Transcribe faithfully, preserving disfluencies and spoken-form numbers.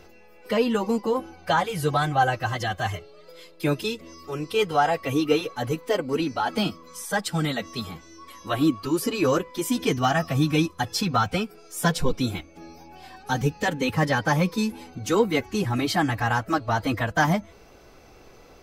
कई लोगों को काली जुबान वाला कहा जाता है क्योंकि उनके द्वारा कही गई अधिकतर बुरी बातें सच होने लगती हैं। वहीं दूसरी ओर किसी के द्वारा कही गई अच्छी बातें सच होती हैं। अधिकतर देखा जाता है कि जो व्यक्ति हमेशा नकारात्मक बातें करता है